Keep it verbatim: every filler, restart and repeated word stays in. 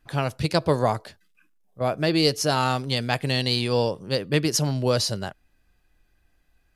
kind of pick up a ruck, right? Maybe it's um, yeah, McInerney, or maybe it's someone worse than that.